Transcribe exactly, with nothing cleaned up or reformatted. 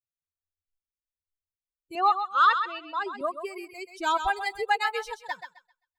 તેઓ આ ટ્રેનમાં યોગ્ય રીતે ચા પણ નથી બનાવી શકતા.